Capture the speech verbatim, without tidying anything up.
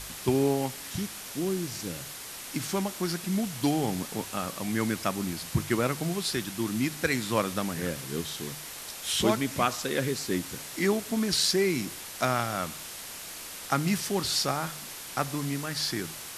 Tô. Que coisa! E foi uma coisa que mudou o, a, o meu metabolismo, porque eu era como você, de dormir três horas da manhã. É, eu sou. Só pois me passa aí a receita. Eu comecei a, a me forçar a dormir mais cedo.